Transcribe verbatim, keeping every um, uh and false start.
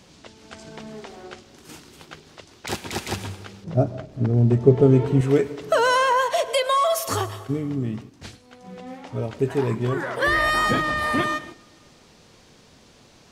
Ah, nous avons des copains avec qui jouer. Ah, des monstres! Oui, oui, oui. On va leur péter la gueule.